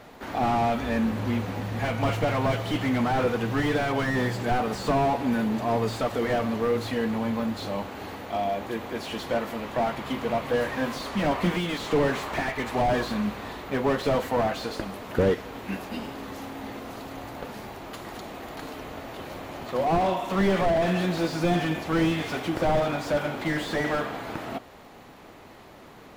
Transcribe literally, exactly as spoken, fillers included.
Um, and we have much better luck keeping them out of the debris that way, out of the salt and then all the stuff that we have on the roads here in New England. So uh, it, it's just better for the product to keep it up there. And it's, you know, convenient storage package-wise, and it works out for our system. Great. So all three of our engines, this is engine three, it's a two thousand seven Pierce Sabre.